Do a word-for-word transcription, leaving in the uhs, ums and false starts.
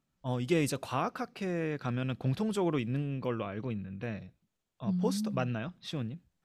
어 이게 이제 과학학회 가면은 공통적으로 있는 걸로 알고 있는데 어 포스터 음. 맞나요? 시호님?